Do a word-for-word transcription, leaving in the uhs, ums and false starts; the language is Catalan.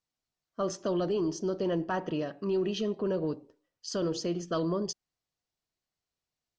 Els teuladins no tenen pàtria ni origen conegut, són ocells del món